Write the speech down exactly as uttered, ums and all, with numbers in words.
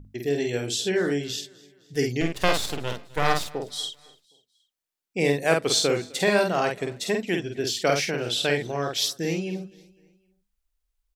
video series, The New Testament Gospels. In episode ten, I continue the discussion of Saint Mark's theme,